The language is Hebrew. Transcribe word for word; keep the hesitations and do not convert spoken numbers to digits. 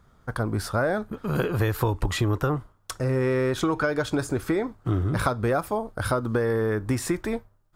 כאן בישראל. ואיפה פוגשים אותם? יש לנו כרגע שני סניפים, אחד ביפו, אחד ב-D-City.